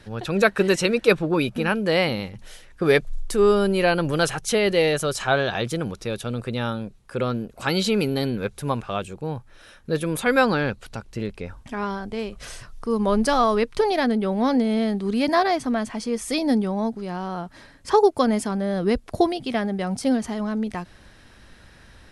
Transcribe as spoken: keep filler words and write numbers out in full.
뭐 정작 근데 재밌게 보고 있긴 한데 그 웹툰이라는 문화 자체에 대해서 잘 알지는 못해요. 저는 그냥 그런 관심 있는 웹툰만 봐가지고. 근데 좀 설명을 부탁드릴게요. 아, 네. 그 먼저 웹툰이라는 용어는 우리나라에서만 사실 쓰이는 용어고요. 서구권에서는 웹코믹이라는 명칭을 사용합니다.